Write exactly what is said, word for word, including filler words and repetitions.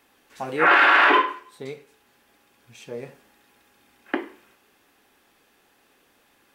audio. See? I'll show you.